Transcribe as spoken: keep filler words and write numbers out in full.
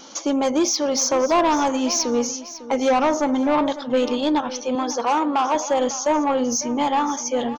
Timmad-is ur yessaweḍ ara ad yiswiz, ad yerreẓ amennuɣ n Iqbayliyen ɣef timmuzɣa, ma ɣas ar ass-a ur yegzim ara asirem.